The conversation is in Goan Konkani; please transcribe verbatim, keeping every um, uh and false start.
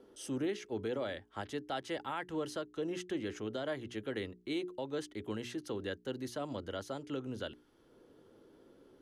सुरेश ओबेरॉय हाचे ताचे आठ वर्सां कनिश्ट यशोदारा हिचेकडेन एक ऑगस्ट एकुणीसशें चौद्यात्तर दिसा मद्रासांत लग्न जालें.